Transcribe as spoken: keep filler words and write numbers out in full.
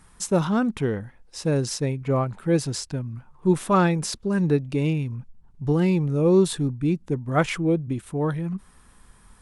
It's the hunter, says Saint John Chrysostom, who finds splendid game, blame those who beat the brushwood before him?